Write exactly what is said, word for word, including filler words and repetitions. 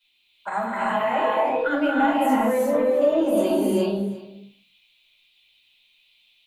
Okay. I mean, that is really easy.